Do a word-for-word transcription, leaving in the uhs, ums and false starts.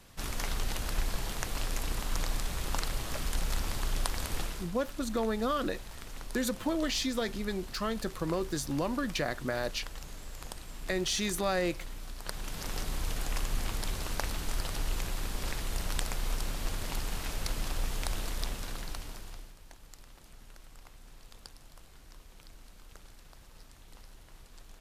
What was going on? There's a point where she's like even trying to promote this lumberjack match, and she's like,